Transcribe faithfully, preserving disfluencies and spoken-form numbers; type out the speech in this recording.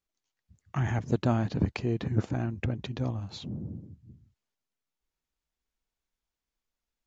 I have the diet of a kid who found twenty dollars.